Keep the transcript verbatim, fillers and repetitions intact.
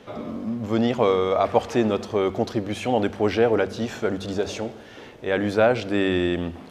Venir euh, apporter notre contribution dans des projets relatifs à l'utilisation et à l'usage des,